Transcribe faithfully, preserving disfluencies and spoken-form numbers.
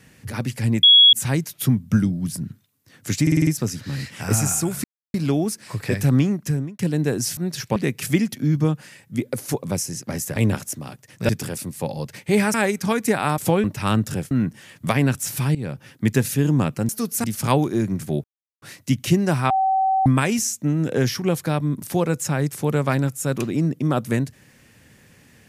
habe ich keine Zeit zum Bluesen. Versteht ihr, was ich meine? Ah. Es ist so viel los. Okay. Der Termin, Terminkalender ist Sport, der quillt über. Wie, was ist, weiß der Weihnachtsmarkt? Das Treffen vor Ort. Hey, hast du Zeit? Heute Abend voll Spontan-Treffen. Weihnachtsfeier mit der Firma. Dann hast du Zeit, die Frau irgendwo. Die Kinder haben die meisten äh, Schulaufgaben vor der Zeit, vor der Weihnachtszeit oder in, im Advent.